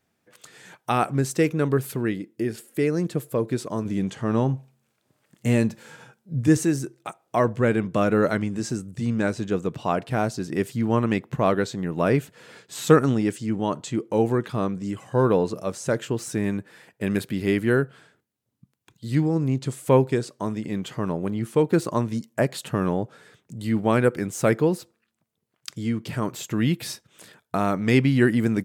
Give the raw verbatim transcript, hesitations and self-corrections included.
Uh, mistake number three is failing to focus on the internal. And this is our bread and butter. I mean, this is the message of the podcast, is if you want to make progress in your life, certainly if you want to overcome the hurdles of sexual sin and misbehavior, you will need to focus on the internal. When you focus on the external, you wind up in cycles, you count streaks, uh, maybe you're even the